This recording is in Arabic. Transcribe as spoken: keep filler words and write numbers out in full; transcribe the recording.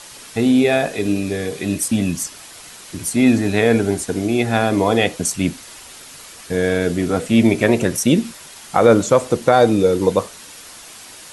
هي السيلز. السيلز اللي هي اللي بنسميها موانع التسريب. آه، بيبقى فيه ميكانيكال سيل على الشافت بتاع المضخه.